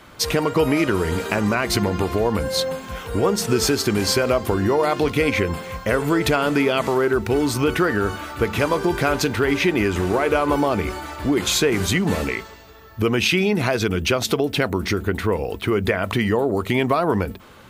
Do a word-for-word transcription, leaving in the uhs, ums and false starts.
chemical metering, and maximum performance. Once the system is set up for your application, every time the operator pulls the trigger, the chemical concentration is right on the money, which saves you money. The machine has an adjustable temperature control to adapt to your working environment.